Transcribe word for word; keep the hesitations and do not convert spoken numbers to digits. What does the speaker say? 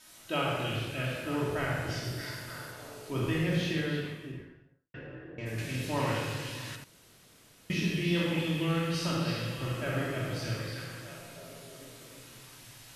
doctors at four practices. What they have shared and informative. You should be able to learn something from every episode.